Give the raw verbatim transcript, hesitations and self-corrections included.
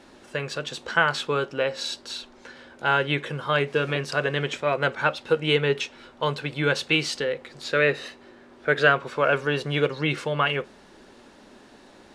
things such as password lists. Uh, you can hide them inside an image file and then perhaps put the image onto a U S B stick. So if, for example, for whatever reason you got to reformat your